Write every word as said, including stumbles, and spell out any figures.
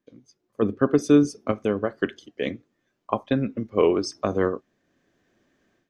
Corporations, for the purposes of their record-keeping, often impose other